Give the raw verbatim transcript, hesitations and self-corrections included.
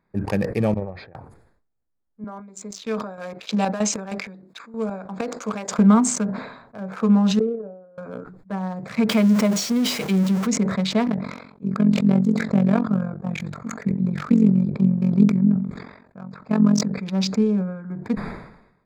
Elles prennent énormément cher. Non, mais c'est sûr, heu et puis là-bas, c'est vrai que tout, heu en fait, pour être mince, heu, faut manger, heu, bah, très qualitatif et du coup, c'est très cher et comme tu l'as dit tout à l'heure, heu, bah, je trouve que les fruits et les et les légumes, en tout cas, moi, ce que j'achetais, heu, le peu